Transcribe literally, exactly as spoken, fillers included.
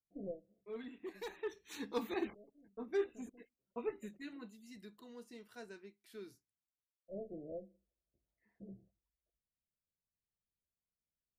Oui. En fait, en fait, c'est en fait, c'est tellement difficile de commencer une phrase avec quelque chose. Ouais, c'est vrai.